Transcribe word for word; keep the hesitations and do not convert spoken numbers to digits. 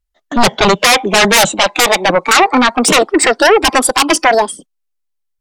En l'actualitat gaudeix del càrrec de vocal en el Consell Consultiu del Principat d'Astúries.